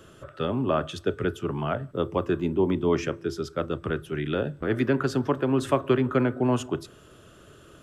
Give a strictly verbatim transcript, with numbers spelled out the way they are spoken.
la aceste prețuri mari, poate din două mii douăzeci și șapte să scadă prețurile. Evident că sunt foarte mulți factori încă necunoscuți.